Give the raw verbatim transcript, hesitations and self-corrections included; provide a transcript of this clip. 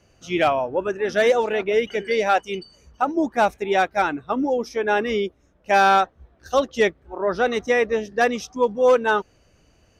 گیراوە و بە درێژایی ئەو ڕێگەیە کە پێی هاتین هەموو کافتریاکان هەموو ئەو شوێنانەی کە خەڵکێک ڕۆژانێتیای دانیشتووە بۆ